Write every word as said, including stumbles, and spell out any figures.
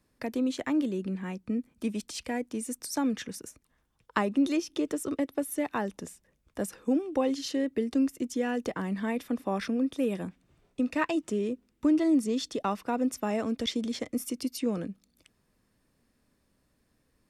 akademische Angelegenheiten die Wichtigkeit dieses Zusammenschlusses. Eigentlich geht es um etwas sehr Altes, das Humboldtsche Bildungsideal der Einheit von Forschung und Lehre. Im K I T bündeln sich die Aufgaben zweier unterschiedlicher Institutionen.